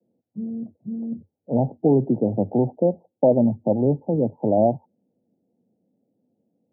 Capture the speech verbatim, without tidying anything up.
Les polítiques de clústers poden establir-se i accelerar-se